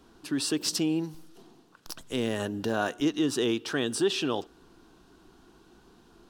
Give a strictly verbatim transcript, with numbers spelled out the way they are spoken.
through sixteen, and uh, it is a transitional